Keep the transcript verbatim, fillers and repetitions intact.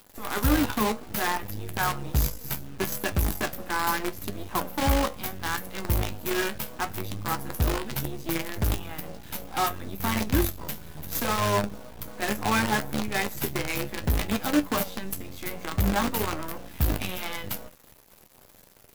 So I really hope that you found these the step-by-step guides to be helpful, and that it will make your application process a little bit easier, and um, you find it useful. So that is all I have for you guys today. If you have any other questions, make sure you drop them down below. And